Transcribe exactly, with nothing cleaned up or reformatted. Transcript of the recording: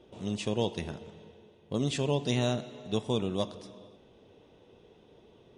من شروطها. ومن شروطها دخول الوقت